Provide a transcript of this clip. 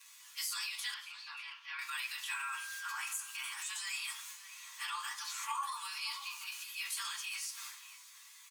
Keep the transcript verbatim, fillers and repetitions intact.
It's like utility. I mean, everybody could turn on the lights and get electricity and, and all that. The problem with utilities